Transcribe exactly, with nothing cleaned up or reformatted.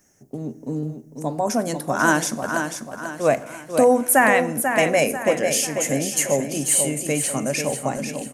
嗯嗯，网暴少年团啊什么的，对，都在北美或者是全球地区非常的受欢迎。